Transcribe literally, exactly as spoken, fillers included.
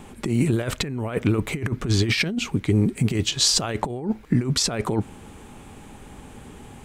the left and right locator positions. We can engage a cycle, loop cycle.